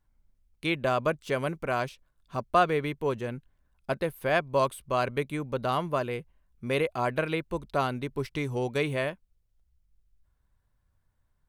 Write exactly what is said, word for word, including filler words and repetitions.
ਕੀ ਡਾਬਰ ਚਯਵਨਪ੍ਰਾਸ਼, ਹੱਪਾ baby ਭੋਜਨ ਅਤੇ Fabbox barbecue ਬਦਾਮ ਵਾਲੇ ਮੇਰੇ ਆਰਡਰ ਲਈ ਭੁਗਤਾਨ ਦੀ ਪੁਸ਼ਟੀ ਹੋ ਗਈ ਹੈ?